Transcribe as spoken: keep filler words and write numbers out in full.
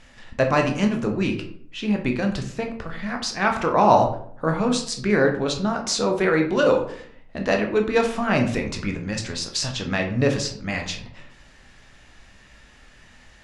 that by the end of the week she had begun to think perhaps after all her host's beard was not so very blue, and that it would be a fine thing to be the mistress of such a magnificent mansion.